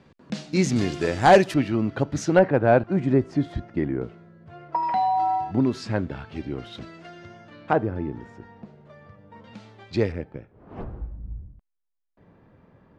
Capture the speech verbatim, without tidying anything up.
İzmir'de her çocuğun kapısına kadar ücretsiz süt geliyor. Bunu sen de hak ediyorsun. Hadi hayırlısı. C H P